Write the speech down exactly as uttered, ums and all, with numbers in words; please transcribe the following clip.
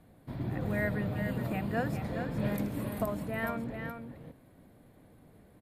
wherever the cam goes, and falls down, down.